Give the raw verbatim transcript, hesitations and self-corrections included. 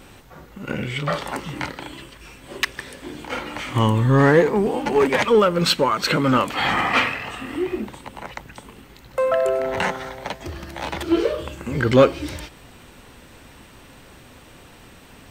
Alright, well, we got eleven spots coming up. Good luck.